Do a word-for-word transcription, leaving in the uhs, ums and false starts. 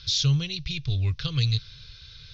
So many people were coming